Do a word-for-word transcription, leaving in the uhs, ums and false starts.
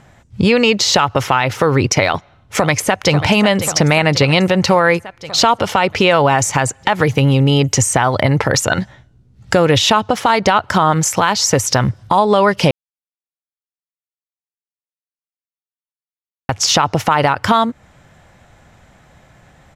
You need Shopify for retail. From accepting From payments accepting, to managing inventory, Shopify P O S has everything you need to sell in person. Go to shopify.com slash system, all lowercase. That's shopify dot com